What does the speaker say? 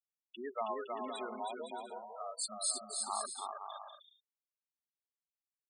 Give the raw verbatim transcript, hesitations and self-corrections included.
Give our user model uh, some power.